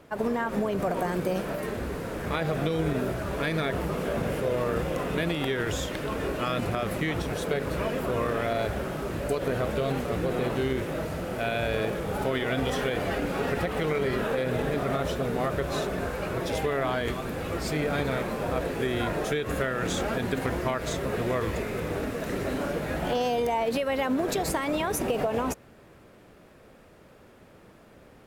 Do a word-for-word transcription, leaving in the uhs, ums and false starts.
Una muy importante. I have known I N A C for many years and have huge respect for uh, what they have done and what they do uh, for your industry, particularly in international markets, which is where I see I N A C at the trade fairs in different parts of the world. Él lleva ya muchos años que conoce